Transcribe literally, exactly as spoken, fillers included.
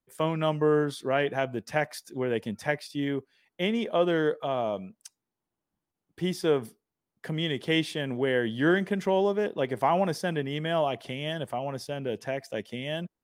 phone numbers, right? Have the text where they can text you. Any other um, piece of communication where you're in control of it. Like if I want to send an email, I can. If I want to send a text, I can.